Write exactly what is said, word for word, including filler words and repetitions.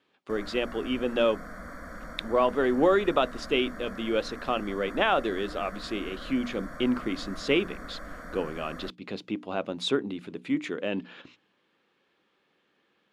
For example, even though we're all very worried about the state of the U S economy right now, there is obviously a huge um, increase in savings going on just because people have uncertainty for the future. And